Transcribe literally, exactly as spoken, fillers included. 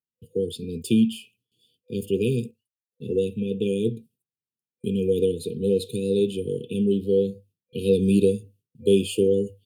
of course, and then teach. After that, I walk my dog, you know, whether it's at Mills College or Emeryville, Alameda, Bayshore,